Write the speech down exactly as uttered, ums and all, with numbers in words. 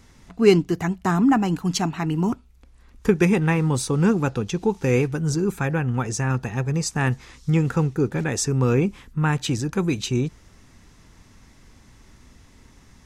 quyền từ tháng tám năm hai nghìn không trăm hai mươi mốt. Thực tế hiện nay, một số nước và tổ chức quốc tế vẫn giữ phái đoàn ngoại giao tại Afghanistan nhưng không cử các đại sứ mới mà chỉ giữ các vị trí